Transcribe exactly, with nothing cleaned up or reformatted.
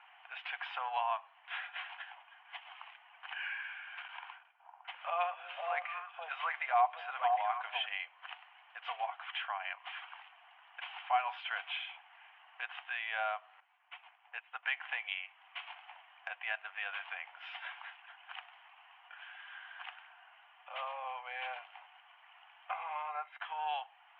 This took so long. Oh, it's like, it's like the opposite of a walk of shame. It's a walk of triumph. It's the final stretch. It's the, um, it's the big thingy at the end of the other things. Oh, man. Oh, that's cool.